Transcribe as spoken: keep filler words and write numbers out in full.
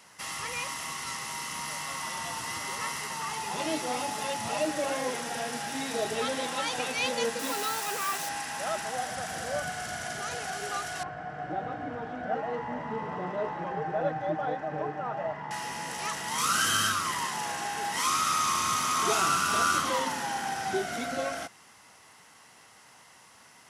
Hannes, du hast einen Teil verloren in deinem Flieger. Der junge Mann hat gesehen, dass du verloren hast. Ja, wo hast du das verloren? Meine irgendwas. Ja, mach die Maschine alles gut hin. Ja, dann geh mal hin und guck nachher. Ja. Ja, danke schön. Bis wieder.